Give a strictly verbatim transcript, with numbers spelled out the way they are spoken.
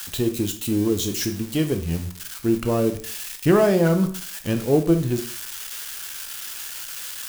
take his cue as it should be given him, replied, "Here I am," and opened his